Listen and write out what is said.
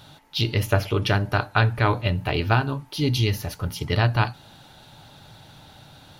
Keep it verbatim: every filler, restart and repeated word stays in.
Ĝi estas loĝanta ankaŭ en Tajvano, kie ĝi estas konsiderata